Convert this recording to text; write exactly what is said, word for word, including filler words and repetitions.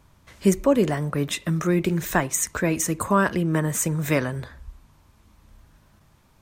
His body language and brooding face creates a quietly menacing villain.